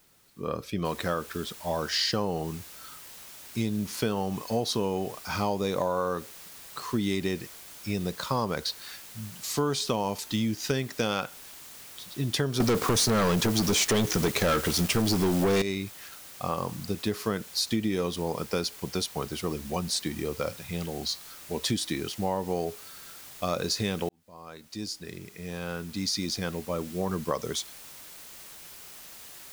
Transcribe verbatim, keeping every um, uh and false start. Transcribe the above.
uh, female characters are shown in film, also how they are created in the comics. First off, do you think that in terms of their personality, in terms of the strength of the characters, in terms of the way um, the different studios, well, at this, at this point, there's really one studio that handles, well, two studios. Marvel uh, is handled by Disney, and D C is handled by Warner Brothers.